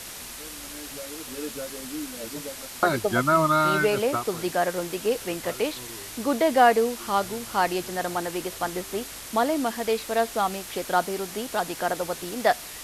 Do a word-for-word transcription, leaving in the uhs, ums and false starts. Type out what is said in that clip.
ಈ ವೇಳೆ ಸುದ್ದಿಗಾರರೊಂದಿಗೆ ವೆಂಕಟೇಶ್ ಗುಡ್ಡೆಗಾಡು ಹಾಗೂ ಹಾಡಿಯ ಜನರ ಮನವಿಗೆ ಸ್ಪಂದಿಸಿ ಮಲೆ ಮಹದೇಶ್ವರ ಸ್ವಾಮಿ ಕ್ಷೇತ್ರಾಭಿವೃದ್ಧಿ ಪ್ರಾಧಿಕಾರದ ವತಿಯಿಂದ